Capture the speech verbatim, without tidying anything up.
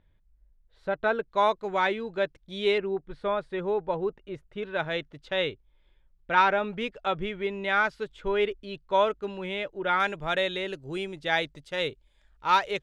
Shuttlecock वायुगतिकीय रूपसँ सेहो बहुत स्थिर रहैत छै, प्रारम्भिक अभिविन्यास छोड़ि ई कॉर्क मुँहेँ उड़ान भरय लेल घूमि जाइत छै आ एकटा स्थिर गतिसँ घूमैत छै।